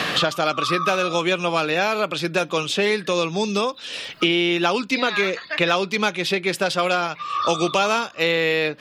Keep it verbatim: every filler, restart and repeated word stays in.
O sea, hasta la presidenta del gobierno balear, la presidenta del Consell, todo el mundo. Y la última, que, que la última que sé que estás ahora ocupada, eh,